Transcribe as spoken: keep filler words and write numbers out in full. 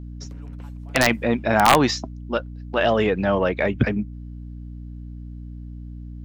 and I and I always let let Elliot know, like I I'm